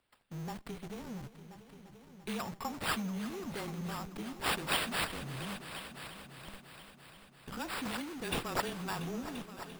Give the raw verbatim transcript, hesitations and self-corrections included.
matérielle et on continue d'alimenter ce système-là. Refuser de choisir l'amour